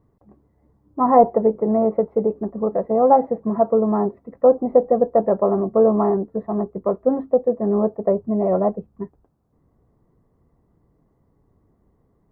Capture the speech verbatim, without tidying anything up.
Maheettevõtjaid meie seltsi liikmete hulgas ei ole, sest mahepõllumajanduslik tootmisettevõte peab olema Põllumajandusameti poolt tunnustatud ja nõuete täitmine ei ole lihtne.